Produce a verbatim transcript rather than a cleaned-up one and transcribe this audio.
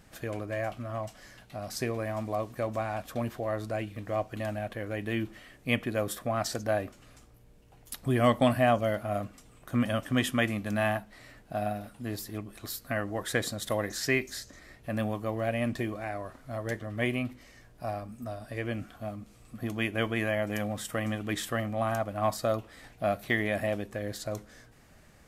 fill it out and all, uh, seal the envelope, go by twenty-four hours a day. You can drop it in out there. They do empty those twice a day. We are going to have our uh, com commission meeting tonight. Uh, this it'll, it'll, our work session will start at six, and then we'll go right into our, our regular meeting. Um, uh, Evan, um, he'll be they'll be there. They'll stream. It'll be streamed live, and also uh, Kerry will have it there. So